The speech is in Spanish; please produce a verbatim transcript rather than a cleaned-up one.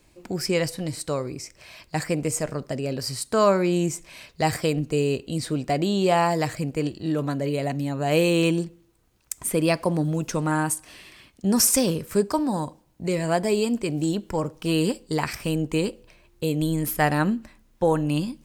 pusiera esto en stories. La gente se rotaría los stories, la gente insultaría, la gente lo mandaría a la mierda a él. Sería como mucho más, no sé, fue como, de verdad ahí entendí por qué la gente en Instagram pone